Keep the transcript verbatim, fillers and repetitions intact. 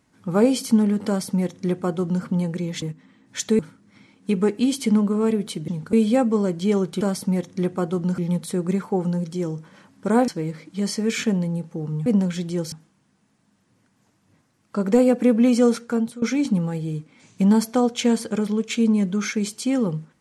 Воистину люта смерть для подобных мне грешников, что ибо истину говорю тебе, и я была делать люта смерть для подобных льницею греховных дел, правил своих я совершенно не помню, видных же дел. Когда я приблизилась к концу жизни моей, и настал час разлучения души с телом,